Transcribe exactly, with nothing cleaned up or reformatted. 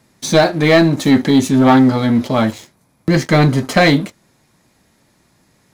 set the end two pieces of angle in place. I'm just going to take